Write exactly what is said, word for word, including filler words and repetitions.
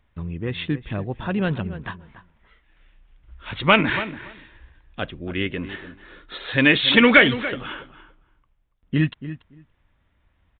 영입에 실패하고 파리만 잡는다. 하지만 아직 우리에겐 세뇌 신호가 있어. 일...